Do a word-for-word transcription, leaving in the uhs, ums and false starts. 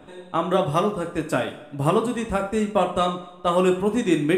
আমরা ভালো থাকতে চাই। ভালো যদি থাকতেই পারতাম তাহলে প্রতিদিন